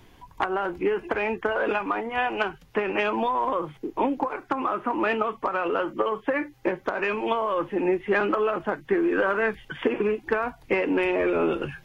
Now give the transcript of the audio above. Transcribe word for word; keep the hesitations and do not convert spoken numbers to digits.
a las diez treinta de la mañana. Tenemos un cuarto más o menos para las doce. Estaremos iniciando las actividades cívicas en el